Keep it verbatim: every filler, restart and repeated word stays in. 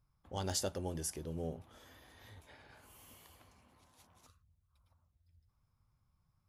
お話だと思うんですけども、